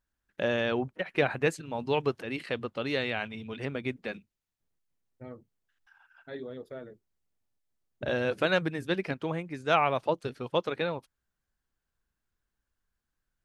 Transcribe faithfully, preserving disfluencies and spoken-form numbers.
آه، وبتحكي احداث الموضوع بطريقه بطريقه يعني ملهمه جدا. نعم. ايوه ايوه فعلا. آه، فانا بالنسبه لي كان توم هانكس ده على فتره في فتره كده